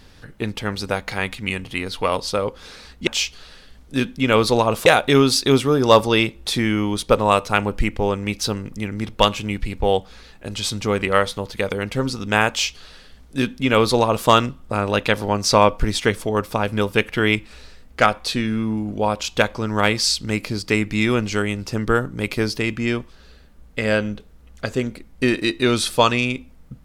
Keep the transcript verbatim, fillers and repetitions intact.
in terms of that kind of community as well. So, yeah, it, you know, it was a lot of fun. Yeah, it was it was really lovely to spend a lot of time with people and meet some, you know, meet a bunch of new people and just enjoy the Arsenal together. In terms of the match, it, you know, it was a lot of fun. Uh, like everyone saw, a pretty straightforward five nil victory. Got to watch Declan Rice make his debut and Jurrien Timber make his debut. And I think it, it, it was funny